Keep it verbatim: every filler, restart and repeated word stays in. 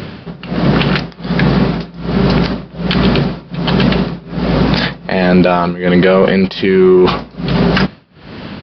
And um, you're going to go into